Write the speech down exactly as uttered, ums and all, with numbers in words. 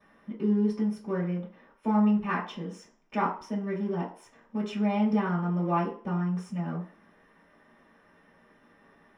It oozed and squirted, forming patches, drops and rivulets, which ran down on the white thawing snow.